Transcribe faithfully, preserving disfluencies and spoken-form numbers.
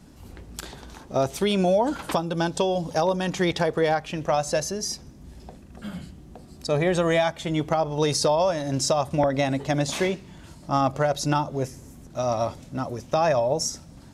Uh, three more fundamental elementary type reaction processes. So here's a reaction you probably saw in sophomore organic chemistry, uh, perhaps not with, uh, not with thiols.